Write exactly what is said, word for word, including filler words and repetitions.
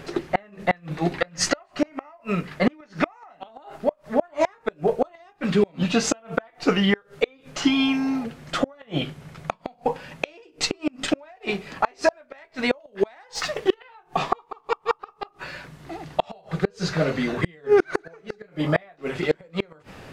and and and stuff came out, and, and he was gone. Uh-huh. What what happened? What what happened to him? You just sent him back to the year eighteen twenty. Oh, eighteen twenty. I sent him back to the old West. Yeah. Oh, this is gonna be weird. He's gonna be mad, but if he, if he ever